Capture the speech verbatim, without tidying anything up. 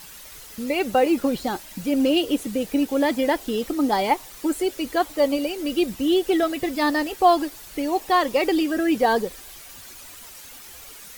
में बड़ी खुश आं जे में इस बेकरी कोला जेह्ड़ा केक मंगाया ऐ उस्सी पिकअप करने लेई मिगी बीह् किलोमीटर जाना निं पौग ते ओह् घर गै डलीवर होई जाग।